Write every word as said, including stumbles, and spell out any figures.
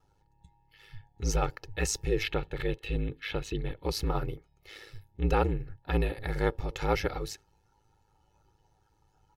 sagt S P-Stadträtin Shazime Osmani. Dann eine Reportage aus